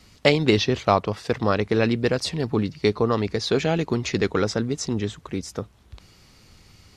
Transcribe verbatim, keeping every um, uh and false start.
È invece errato affermare che la liberazione politica, economica e sociale coincide con la salvezza in Gesù Cristo.